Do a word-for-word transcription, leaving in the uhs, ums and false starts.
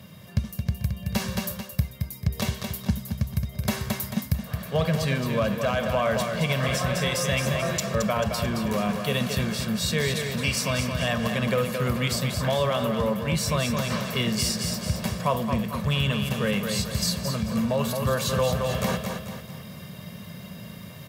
Welcome to uh, Dive Bar's Pig and Riesling tasting. We're about to uh, get into some serious Riesling, and we're going to go through Riesling from all around the world. Riesling is probably the queen of grapes. It's one of the most versatile